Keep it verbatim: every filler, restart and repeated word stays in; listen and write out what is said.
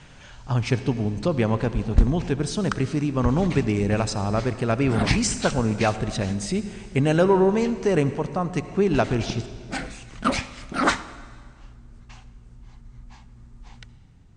A un certo punto abbiamo capito che molte persone preferivano non vedere la sala perché l'avevano vista con gli altri sensi e nella loro mente era importante quella percezione.